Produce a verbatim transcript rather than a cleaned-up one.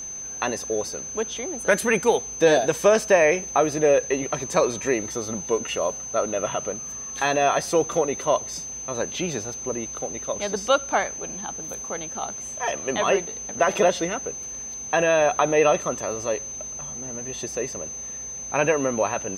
and it's awesome. Which dream is it? That's pretty cool. The yeah. the first day, I was in a, I could tell it was a dream because I was in a bookshop. That would never happen. And uh, I saw Courtney Cox. I was like, Jesus, that's bloody Courtney Cox. Yeah, the book part wouldn't happen, but Courtney Cox. Yeah, it every, might. Every that day. could actually happen. And uh, I made eye contact. I was like, oh man, maybe I should say something. And I don't remember what happened.